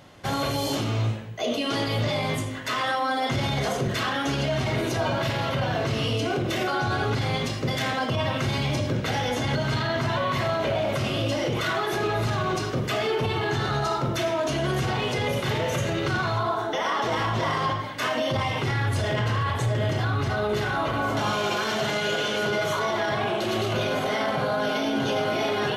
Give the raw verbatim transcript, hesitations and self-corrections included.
Like you wanna dance, I don't wanna dance. I don't need your hands all over me. You want a man, then I'ma get a man. But it's never my priority. I was on my phone before you came along. Told you to say just personal. Blah blah blah. I be like nah to the I to the no no no. All my ladies, listen up. If that boy ain't giving up.